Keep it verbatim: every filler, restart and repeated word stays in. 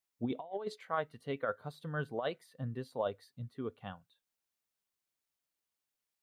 We always try to take our customers' likes and dislikes into account.